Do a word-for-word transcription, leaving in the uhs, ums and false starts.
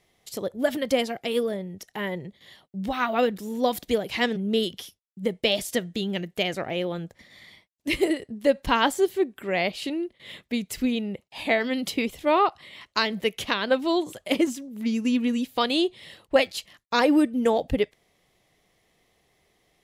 to like live in a desert island, and wow, I would love to be like him and make the best of being in a desert island. The passive aggression between Herman Toothrot and the cannibals is really, really funny, which I would not put it